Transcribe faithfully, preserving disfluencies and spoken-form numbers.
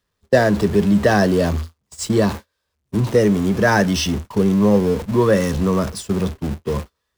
per l'Italia sia in termini pratici con il nuovo governo, ma soprattutto